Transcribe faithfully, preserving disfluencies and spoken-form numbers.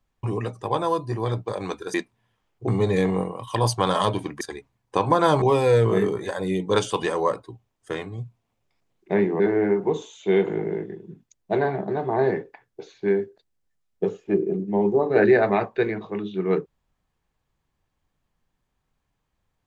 يقول لك طب انا اودي الولد بقى المدرسه ومن خلاص ما انا قاعده في البيت ليه؟ طب ما انا و... ايوه يعني بلاش تضييع وقته. فاهمني؟ ايوه آه، بص آه، انا انا معاك، بس بس الموضوع بقى ليه ابعاد تانية خالص دلوقتي.